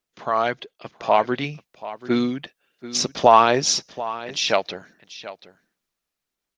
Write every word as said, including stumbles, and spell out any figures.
deprived of poverty, food, supplies, and shelter.